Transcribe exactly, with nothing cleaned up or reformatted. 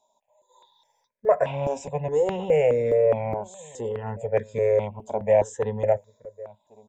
Ma eh, secondo me eh, sì, anche perché potrebbe essere meno.